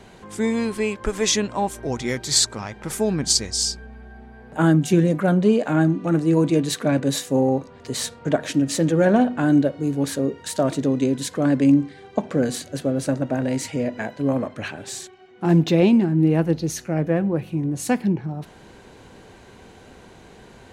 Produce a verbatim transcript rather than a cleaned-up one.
through the provision of audio described performances. I'm Julia Grundy. I'm one of the audio describers for this production of Cinderella, and we've also started audio describing operas as well as other ballets here at the Royal Opera House. I'm Jane. I'm the other describer working in the second half.